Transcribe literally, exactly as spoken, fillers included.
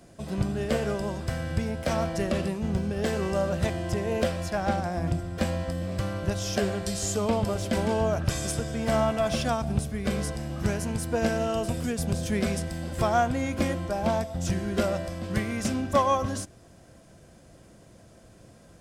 Little, be caught dead in the middle of a hectic time. That should be so much more. Let's look beyond our shopping sprees, presents, bells, and Christmas trees, and finally get back to the reason for this.